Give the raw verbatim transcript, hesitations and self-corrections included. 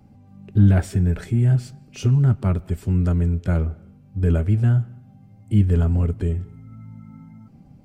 Las energías son una parte fundamental de la vida y de la muerte.